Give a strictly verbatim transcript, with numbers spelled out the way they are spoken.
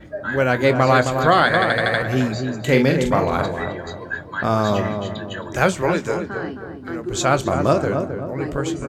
when I gave my life to Christ, and He came into my life. Um, that was really the, you know, besides my mother, the only person